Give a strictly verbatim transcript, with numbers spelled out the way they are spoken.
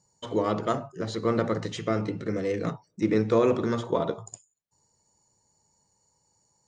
squadra, la seconda partecipante in Prima Lega, diventò la prima squadra.